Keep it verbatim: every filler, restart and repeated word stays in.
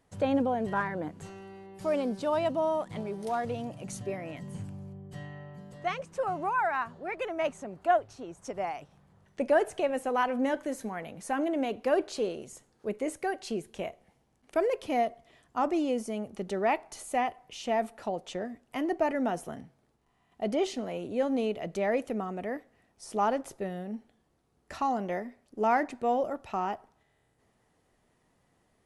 sustainable environment for an enjoyable and rewarding experience. Thanks to Aurora, we're going to make some goat cheese today. The goats gave us a lot of milk this morning, so I'm going to make goat cheese with this goat cheese kit. From the kit, I'll be using the direct set Chev culture and the butter muslin. Additionally, you'll need a dairy thermometer, slotted spoon, colander, large bowl or pot,